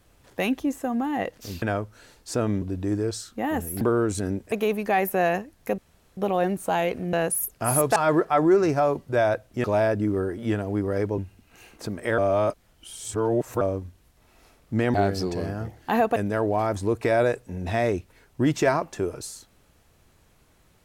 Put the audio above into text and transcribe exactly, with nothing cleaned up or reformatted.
Thank you so much. You know, some to do this. Yes. And I gave you guys a good little insight in this. I hope. So. I, re- I really hope that you're glad you were. You know, we were able some air. Uh, uh, memory in town. I hope. I- and their wives look at it and hey, reach out to us.